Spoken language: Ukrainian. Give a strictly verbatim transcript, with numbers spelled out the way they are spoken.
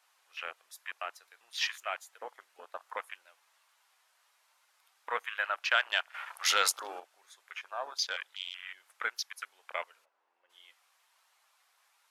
вже з п'ятнадцяти, ну з шістнадцяти років, бо там профільне, профільне навчання вже з другого курсу починалося, і в принципі це було правильно.